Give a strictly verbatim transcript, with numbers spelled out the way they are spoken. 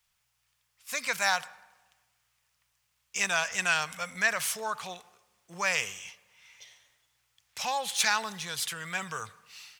Think of that in a, in a metaphorical way. Paul's challenging us to remember